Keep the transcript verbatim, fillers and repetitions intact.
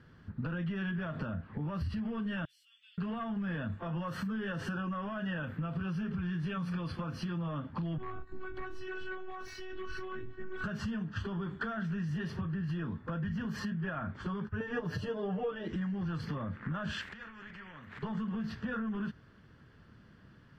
Дорогие ребята, у вас сегодня главные областные соревнования на призы президентского спортивного клуба. Мы поддержим вас всей душой. Хотим, чтобы каждый здесь победил. Победил себя, чтобы проявил силу воли и мужества. Наш первый регион должен быть первым